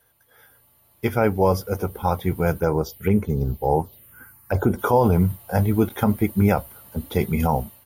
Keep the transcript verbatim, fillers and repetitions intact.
If I was at a party where there was drinking involved, I could call him and he would come pick me up and take me home.